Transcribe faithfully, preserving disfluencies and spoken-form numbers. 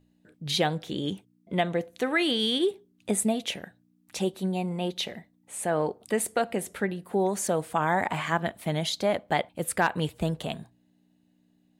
junkie. Number three is nature, taking in nature. So this book is pretty cool so far. I haven't finished it, but it's got me thinking.